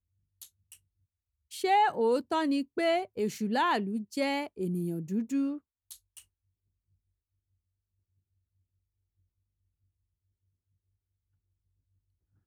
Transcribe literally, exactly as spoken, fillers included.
Ṣé òótọ́ ni pé èṣùláàlú jẹ́ ènìyàn dúdú?